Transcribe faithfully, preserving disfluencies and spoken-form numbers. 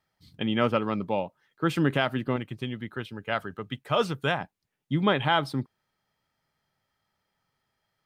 and he knows how to run the ball. Christian McCaffrey is going to continue to be Christian McCaffrey. But because of that, you might have some